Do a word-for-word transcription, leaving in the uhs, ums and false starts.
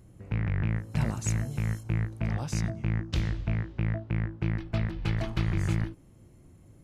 Talasenie. Talasenie.